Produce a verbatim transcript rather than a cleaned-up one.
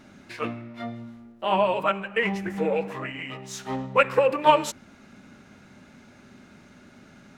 Of an age before creeds, when crawled the monster